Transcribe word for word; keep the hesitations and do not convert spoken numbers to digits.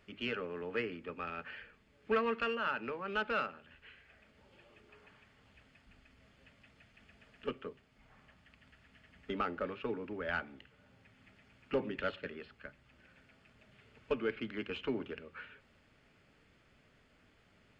Piero lo vedo, ma una volta all'anno, a Natale. Dottore, mi mancano solo due anni. Non mi trasferisca. Ho due figli che studiano.